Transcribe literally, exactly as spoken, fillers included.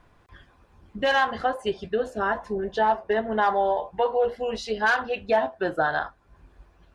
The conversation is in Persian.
دلم میخواست یکی دو ساعت تو اون جو بمونم و با گل فروشی هم یه گپ بزنم.